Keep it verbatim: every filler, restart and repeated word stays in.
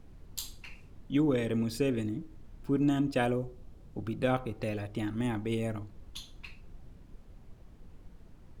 Yoweri Museveni pud nen calo obidok I telo tyen me abiro.